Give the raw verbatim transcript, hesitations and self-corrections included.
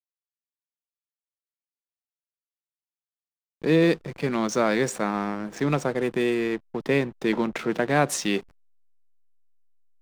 E e che no, sai, questa se una sa crede potente contro i ragazzi